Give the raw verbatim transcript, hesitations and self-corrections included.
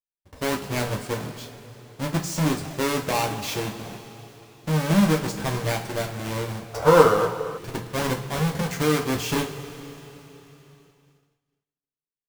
Poor camera footage. You could see his whole body shaking. He knew what was coming after that meal in terror to the point of uncontrollable shaking.